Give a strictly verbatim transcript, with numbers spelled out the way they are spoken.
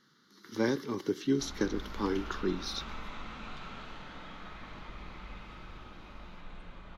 that of the few scattered pine trees.